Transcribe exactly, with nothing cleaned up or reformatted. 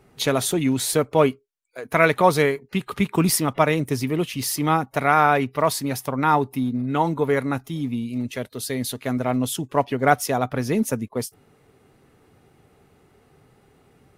c'è la Soyuz. Poi tra le cose, pic- piccolissima parentesi velocissima, tra i prossimi astronauti non governativi in un certo senso che andranno su proprio grazie alla presenza di questi